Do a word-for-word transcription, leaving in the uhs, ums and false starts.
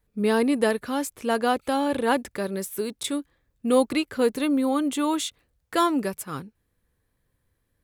میانہ درخاست لگاتار رد کرنہٕ سۭتۍ چھ نوکری خٲطرٕ میون جوش کم گژھان۔